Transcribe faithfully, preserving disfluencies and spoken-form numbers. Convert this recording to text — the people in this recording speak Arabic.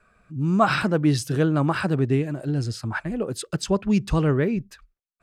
ما حدا بيستغلنا، ما حدا بيضايقنا الا اذا سمحنا له. it's, it's what we tolerate.